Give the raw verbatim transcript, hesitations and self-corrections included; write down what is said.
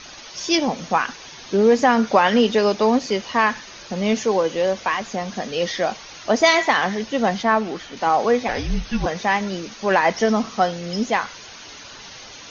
系统化。比如说像管理这个东西，它肯定是我觉得罚钱肯定是。我现在想的是剧本杀五十刀，为啥？因为剧本杀你不来真的很影响。